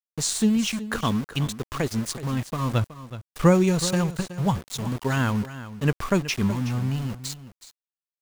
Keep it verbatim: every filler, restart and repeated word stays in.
As soon as you come into the presence of my Father, throw yourself at once on the ground and approach him on your knees.